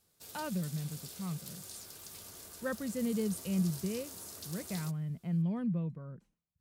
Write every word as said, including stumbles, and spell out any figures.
other members of Congress. Representatives Andy Biggs, Rick Allen, and Lauren Boebert